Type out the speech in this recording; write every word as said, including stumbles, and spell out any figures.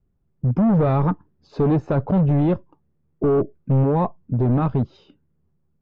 Bouvard se laissa conduire au mois de Marie.